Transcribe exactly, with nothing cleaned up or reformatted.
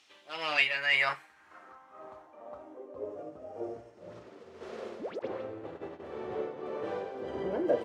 ママはいらないよ。なんだ